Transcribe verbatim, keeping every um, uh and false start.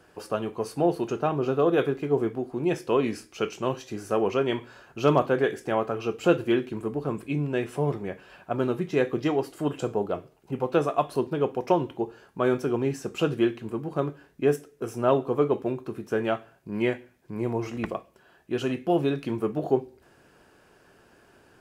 W powstaniu kosmosu czytamy, że teoria Wielkiego Wybuchu nie stoi w sprzeczności z założeniem, że materia istniała także przed Wielkim Wybuchem w innej formie, a mianowicie jako dzieło stwórcze Boga. Hipoteza absolutnego początku, mającego miejsce przed Wielkim Wybuchem, jest z naukowego punktu widzenia nie, niemożliwa. Jeżeli po Wielkim Wybuchu